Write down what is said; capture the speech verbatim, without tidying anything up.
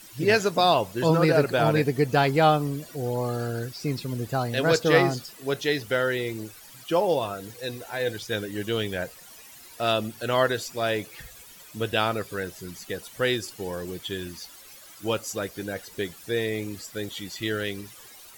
He has evolved. There's only no doubt the, about only it. Only the Good Die Young or Scenes from an Italian and Restaurant. What Jay's, what Jay's burying Joel on, and I understand that you're doing that, um, an artist like Madonna, for instance, gets praised for, which is what's like the next big thing, things she's hearing